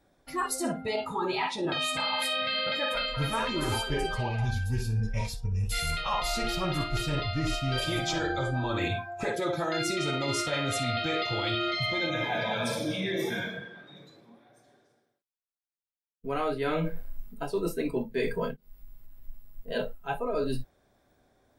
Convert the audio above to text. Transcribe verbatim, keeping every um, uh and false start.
When it comes to Bitcoin, the action never stops. The value of Bitcoin has risen exponentially, up six hundred percent this year. Future of money. Cryptocurrencies, and most famously Bitcoin, have been in the headlines for years now. When I was young, I saw this thing called Bitcoin. And I thought I was just